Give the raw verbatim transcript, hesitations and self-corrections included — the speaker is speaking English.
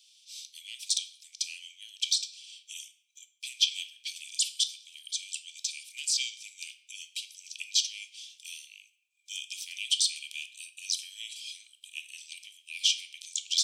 My wife was still working at the time, and we were just, you know, pinching every penny those first couple of years. It was really tough, and that's the other thing that, you know, people in the industry, um, the, the financial side of it is very hard, and, and a lot of people wash out because they're just